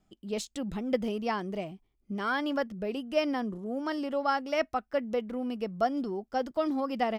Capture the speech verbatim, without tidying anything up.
ಎಷ್ಟ್ ಭಂಡ ಧೈರ್ಯ ಅಂದ್ರೆ ನಾನಿವತ್ತ್ ಬೆಳಿಗ್ಗೆ ನನ್ ರೂಮಲ್ಲಿರುವಾಗ್ಲೇ ಪಕ್ಕದ್ ಬೆಡ್ರೂಮಿಗೆ ಬಂದು ಕದ್ಕೊಂಡ್ ಹೋಗಿದಾರೆ.